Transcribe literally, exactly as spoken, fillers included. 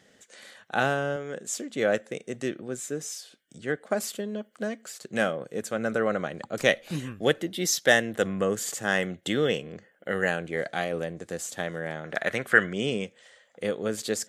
Um, Sergio, I think it did, was this your question up next? No, it's another one of mine. Okay. Mm-hmm. What did you spend the most time doing around your island this time around? I think for me, it was just